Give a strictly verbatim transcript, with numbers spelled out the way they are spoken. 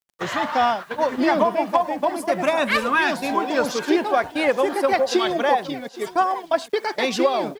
Vem cá. Ô, Lindo, vamos, vem, vamos, vem, vamos ser breve, não é? Tem muito mosquito aqui, vamos ser um pouco mais breve. Calma, mas fica quietinho. Hein, João?